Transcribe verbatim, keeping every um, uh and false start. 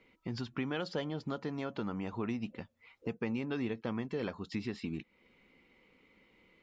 En sus primeros años no tenía autonomía jurídica, dependiendo directamente de la justicia civil.